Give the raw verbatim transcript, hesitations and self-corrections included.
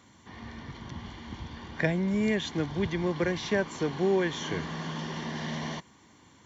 Конечно, будем обращаться больше.